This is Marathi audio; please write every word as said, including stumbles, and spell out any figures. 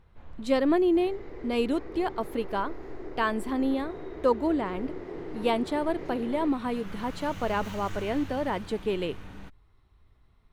जर्मनीने नैऋत्य आफ्रिका, टांझानिया, टोगोलँड यांच्यावर पहिल्या महायुद्धाच्या पराभवापर्यंत राज्य केले.